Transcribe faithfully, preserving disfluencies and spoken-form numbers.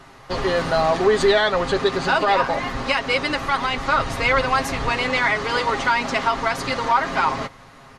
in uh, Louisiana, which I think is incredible. Oh, yeah. yeah, they've been the frontline folks. They were the ones who went in there and really were trying to help rescue the waterfowl.